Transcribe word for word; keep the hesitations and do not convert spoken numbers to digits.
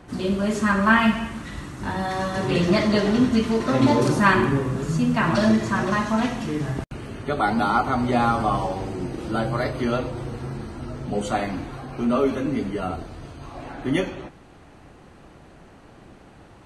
Đến với sàn Live à, để nhận được những dịch vụ tốt nhất của sàn. Xin cảm ơn sàn Live Forex. Các bạn đã tham gia vào Live Forex chưa? Một sàn tương đối uy tín hiện giờ. Thứ nhất,